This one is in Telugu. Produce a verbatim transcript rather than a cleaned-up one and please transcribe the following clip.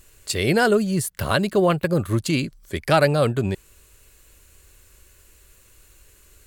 చైనాలో ఈ స్థానిక వంటకం రుచి వికారంగా ఉంటుంది.